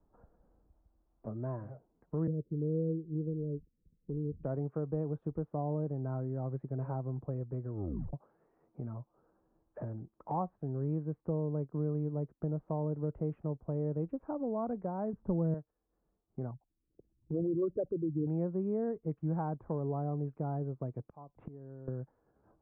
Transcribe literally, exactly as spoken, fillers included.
But Matt, were you know, even like when you're starting for a bit was super solid, and now you're obviously going to have him play a bigger role, you know. And Austin Reaves is still like really like been a solid rotational player. They just have a lot of guys to where, you know, when we looked at the beginning of the year, if you had to rely on these guys as like a top tier